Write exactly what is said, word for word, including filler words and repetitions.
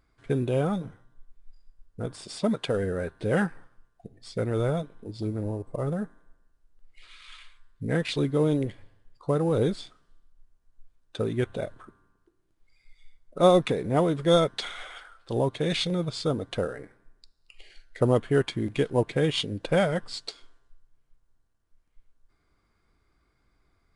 Pin down. That's the cemetery right there. Center that. We'll zoom in a little farther. And actually go in quite a ways until you get that. Okay, now we've got the location of the cemetery. Come up here to Get Location Text.